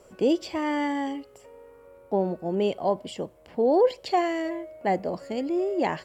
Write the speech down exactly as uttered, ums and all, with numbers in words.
کرد، قمقمه آبشو پر کرد و داخل یخچال